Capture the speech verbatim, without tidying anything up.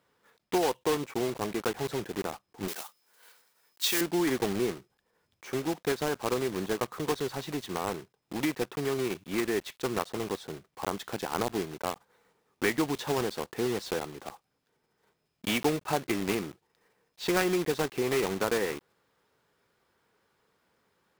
또 어떤 좋은 관계가 형성되리라 봅니다. 칠구일공님, 중국 대사의 발언이 문제가 큰 것은 사실이지만 우리 대통령이 이에 대해 직접 나서는 것은 바람직하지 않아 보입니다. 외교부 차원에서 대응했어야 합니다. 이공팔일님, 싱하이밍 대사 개인의 영달에